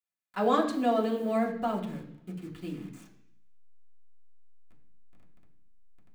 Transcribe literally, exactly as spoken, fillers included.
I want to know a little more about her, if you please.